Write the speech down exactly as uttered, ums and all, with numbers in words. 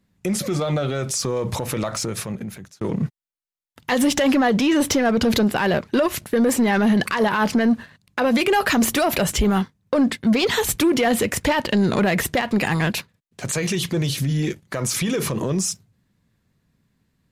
insbesondere zur Prophylaxe von Infektionen? Also ich denke mal, dieses Thema betrifft uns alle. Luft, wir müssen ja immerhin alle atmen. Aber wie genau kamst du auf das Thema? Und wen hast du dir als Expertin oder Experten geangelt? Tatsächlich bin ich wie ganz viele von uns